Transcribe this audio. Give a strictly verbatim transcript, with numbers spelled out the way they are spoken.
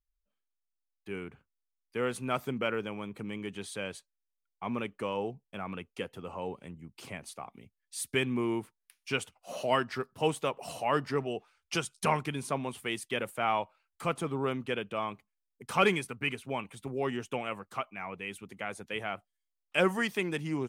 Dude, there is nothing better than when Kuminga just says, I'm going to go and I'm going to get to the hoe and you can't stop me. Spin move, just hard dri- post up, hard dribble, just dunk it in someone's face, get a foul, cut to the rim, get a dunk. Cutting is the biggest one because the Warriors don't ever cut nowadays with the guys that they have. Everything that he was